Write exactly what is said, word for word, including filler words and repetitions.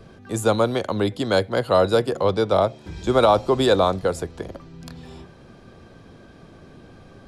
इस ज़मन में अमरीकी महकमा ख़ारजा के अहदेदार जुमेरात को भी ऐलान कर सकते हैं।